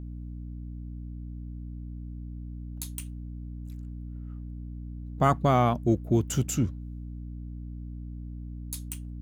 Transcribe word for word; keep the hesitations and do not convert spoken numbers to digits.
Pápá oko tútù.